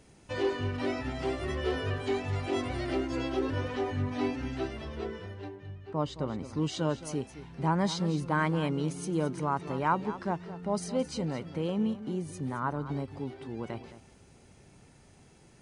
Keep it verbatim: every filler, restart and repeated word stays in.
Poštovani slušaoci, današnje izdanje emisije Od zlata jabuka posvećeno je temi iz narodne kulture.